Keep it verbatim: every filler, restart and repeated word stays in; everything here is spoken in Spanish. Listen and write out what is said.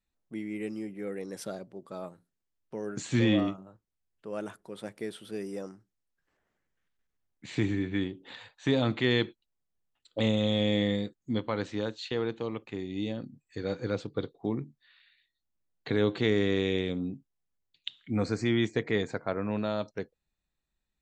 vivir en New York en esa época por Sí, toda- todas las cosas que sucedían. sí, sí, sí. Sí, aunque eh, me parecía chévere todo lo que vivían, era, era súper cool. Creo que, mm, no sé si viste que sacaron una precuela